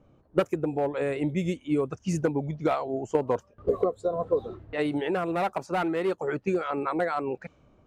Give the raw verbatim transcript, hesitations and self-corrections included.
dadkii dambe imbigi iyo dadkiisa dambe guddiga uu soo doortay ay micnaha nala qabsadaan meelihii qaxootiga annaga aan